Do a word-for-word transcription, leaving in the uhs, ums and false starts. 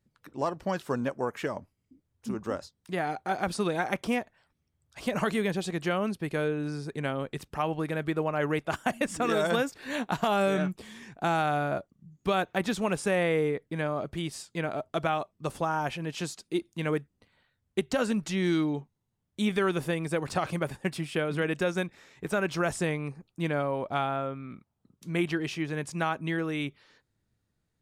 a lot of points for a network show to address. Yeah, absolutely. I, I can't I can't argue against Jessica Jones because, you know, it's probably going to be the one I rate the highest on yeah. this list. Um, yeah. uh, but I just want to say, you know, a piece, you know, about The Flash, and it's just, it, you know, it it doesn't do either of the things that we're talking about in the other two shows, right? It doesn't, it's not addressing, you know, um, major issues, and it's not nearly